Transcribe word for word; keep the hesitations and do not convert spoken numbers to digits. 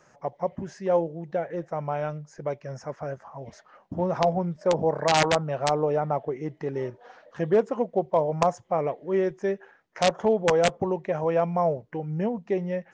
phaposi ya ho ruta e tsamayang sebakeng sa Five House ha ho ntse ho ralwa meralo ya nako e telele. Re boetse re kopa hore masepala o etse tlhatlhobo ya polokeho ya maoto mme o kenye